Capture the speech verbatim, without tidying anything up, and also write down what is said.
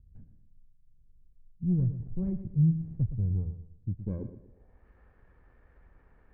"You are quite insufferable," he said.